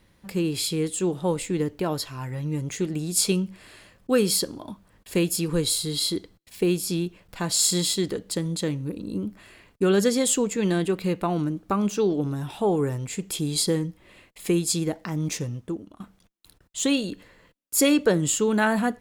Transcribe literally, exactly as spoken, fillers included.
可以协助后续的调查人员去厘清为什么飞机会失事，飞机它失事的真正原因。有了这些数据呢，就可以帮我们帮助我们后人去提升飞机的安全度嘛。所以这一本书呢，它